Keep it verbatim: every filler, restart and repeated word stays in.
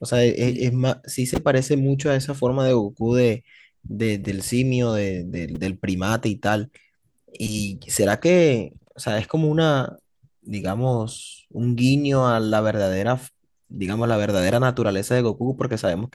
O sea, es, es más, sí se parece mucho a esa forma de Goku de, de- del simio, de- del del primate y tal. ¿Y será que, o sea, es como una, digamos, un guiño a la verdadera, f- digamos, la verdadera naturaleza de Goku? Porque sabemos